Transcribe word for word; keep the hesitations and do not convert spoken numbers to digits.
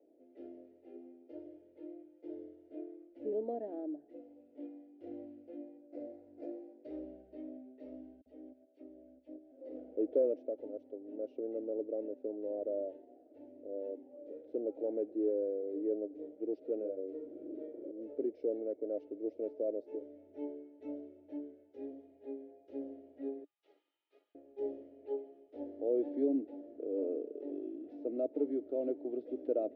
Filmorama. I to je znači tako nešto, mešavina melodrame, film noara, crne komedije, jednog društvene priče o nekoj našoj društvenoj stvarnosti. Ovaj film sam napravio kao neku vrstu terapije.